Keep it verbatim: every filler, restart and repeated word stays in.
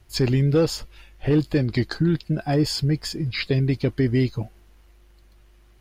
Zylinders hält den gekühlten Eismix in ständiger Bewegung.